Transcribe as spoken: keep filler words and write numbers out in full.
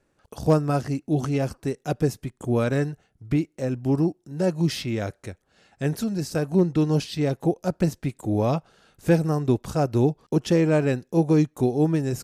Juan Mari Uriarte apezpikuaren bi helburu nagusiak. Entzun dezagun Donostiako apezpikua, Fernando Prado, otsailaren ogoiko omenez